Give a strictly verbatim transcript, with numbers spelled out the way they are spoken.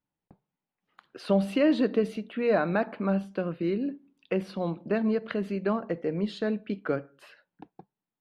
Son siège était situé à McMasterville et son dernier président était Michel Picotte.